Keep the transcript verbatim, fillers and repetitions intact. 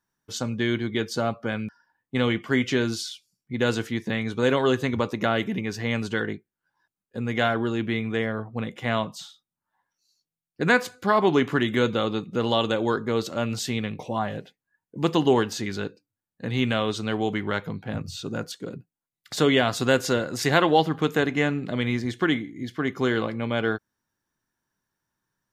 some dude who gets up and, you know, he preaches, he does a few things, but they don't really think about the guy getting his hands dirty and the guy really being there when it counts. And that's probably pretty good, though, that, that a lot of that work goes unseen and quiet. But the Lord sees it, and he knows, and there will be recompense, so that's good. So yeah, so that's uh see, how did Walther put that again? I mean, he's he's pretty he's pretty clear. Like, no matter